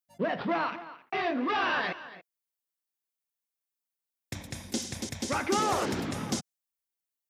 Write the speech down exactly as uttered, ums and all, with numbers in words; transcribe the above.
Let's rock and ride! Rock on!